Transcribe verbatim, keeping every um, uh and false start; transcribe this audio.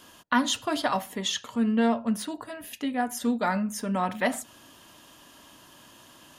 Ansprüche auf Fischgründe und zukünftiger Zugang zur Nordwest